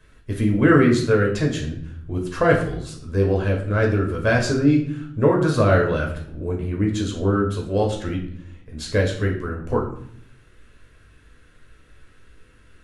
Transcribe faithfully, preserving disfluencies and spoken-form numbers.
If he wearies their attention with trifles, they will have neither vivacity nor desire left when he reaches words of Wall Street and skyscraper important.